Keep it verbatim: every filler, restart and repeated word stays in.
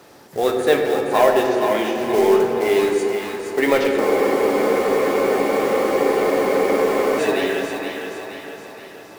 Well, it's simple. Power distribution board is pretty much a